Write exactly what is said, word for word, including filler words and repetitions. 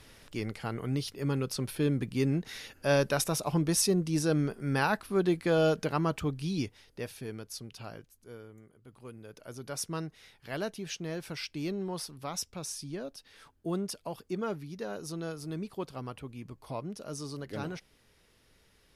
gehen kann und nicht immer nur zum Filmbeginn, äh, dass das auch ein bisschen diese merkwürdige Dramaturgie der Filme zum Teil äh, begründet. Also, dass man relativ schnell verstehen muss, was passiert und auch immer wieder so eine, so eine Mikrodramaturgie bekommt, also so eine kleine genau.